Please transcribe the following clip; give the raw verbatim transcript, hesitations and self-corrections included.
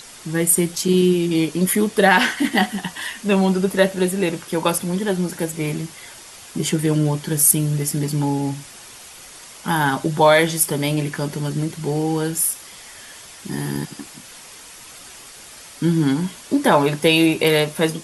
vai ser te infiltrar no mundo do trap brasileiro, porque eu gosto muito das músicas dele. Deixa eu ver um outro assim, desse mesmo... Ah, o Borges também, ele canta umas muito boas. Ah, uhum. Então, ele tem, ele faz